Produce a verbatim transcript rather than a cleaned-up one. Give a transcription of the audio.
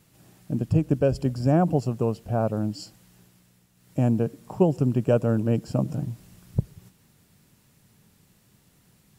and to take the best examples of those patterns and to quilt them together and make something.